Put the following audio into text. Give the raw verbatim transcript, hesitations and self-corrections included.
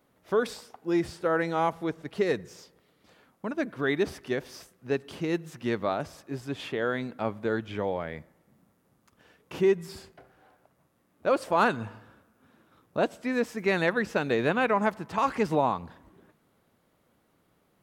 Firstly, starting off with the kids. One of the greatest gifts that kids give us is the sharing of their joy. Kids, that was fun. Let's do this again every Sunday. Then I don't have to talk as long.